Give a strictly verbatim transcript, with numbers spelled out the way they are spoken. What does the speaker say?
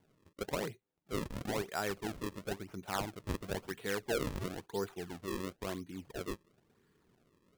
the play. Like, I appreciate you taking some time to think about your characters, and of course we'll be hearing from these other